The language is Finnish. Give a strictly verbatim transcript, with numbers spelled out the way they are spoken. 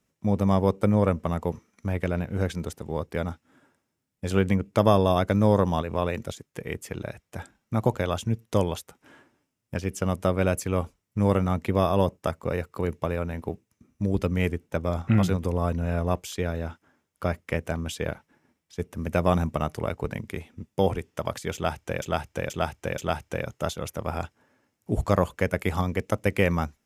muutamaa vuotta nuorempana kuin meikäläinen yhdeksäntoistavuotiaana. Ja se oli niin kuin tavallaan aika normaali valinta sitten itselle, että no kokeillaan nyt tollasta. Ja sitten sanotaan vielä, että silloin nuorena on kiva aloittaa, kun ei ole kovin paljon niin kuin muuta mietittävää, mm. asuntolainoja ja lapsia ja kaikkea tämmöisiä. Sitten mitä vanhempana tulee kuitenkin pohdittavaksi, jos lähtee, jos lähtee, jos lähtee, jos lähtee, ottaa sellaista vähän uhkarohkeitakin hanketta tekemään